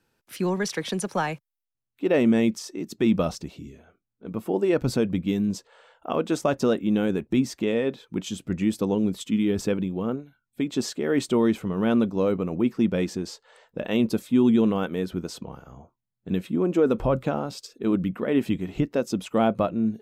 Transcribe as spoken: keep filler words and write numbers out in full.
Fuel restrictions apply. G'day mates, it's Bee-Buster here. And before the episode begins, I would just like to let you know that Be Scared, which is produced along with Studio seventy-one, features scary stories from around the globe on a weekly basis that aim to fuel your nightmares with a smile. And if you enjoy the podcast, it would be great if you could hit that subscribe button